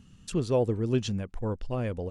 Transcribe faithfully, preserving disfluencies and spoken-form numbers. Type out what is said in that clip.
This was all the religion that poor Pliable